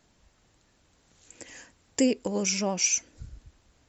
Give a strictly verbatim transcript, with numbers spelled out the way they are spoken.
ты лжешь